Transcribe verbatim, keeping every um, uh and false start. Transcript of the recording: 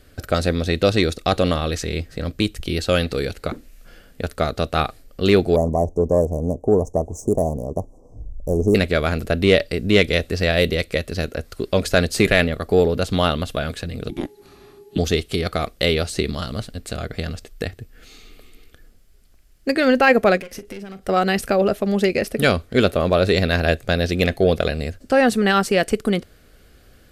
jotka on semmoisia tosi just atonaalisia. Siinä on pitkiä sointuja, jotka, jotka tota, liukuen vaihtuu toiseen. Ne kuulostaa kuin sireeniltä. Eli siinäkin on vähän tätä die, diegeettisiä ja ei-diegeettisiä, että onko tämä nyt sireeni, joka kuuluu tässä maailmassa, vai onko se niinku tota musiikki, joka ei ole siinä maailmassa. Että se on aika hienosti tehty. No kyllä me nyt aika paljon keksittiin sanottavaa näistä kauhuleffa musiikeista. Joo, yllättävän paljon siihen nähdään, että mä en edes ikinä kuuntele niitä. Toi on semmoinen asia, että sit kun niitä